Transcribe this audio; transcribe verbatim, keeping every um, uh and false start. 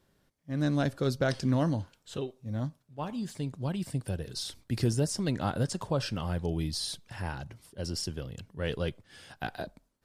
and then life goes back to normal. So, you know, why do you think, why do you think that is? Because that's something, I, that's a question I've always had as a civilian, right? Like, I,